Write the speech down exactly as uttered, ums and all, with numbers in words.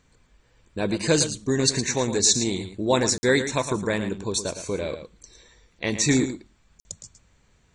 Now because Bruno's controlling this knee, one, it's very tough for Brandon to post that foot out. And two,